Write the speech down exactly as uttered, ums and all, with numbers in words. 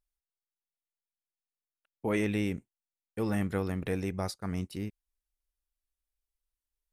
Foi ele eu lembro, eu lembro. Ele basicamente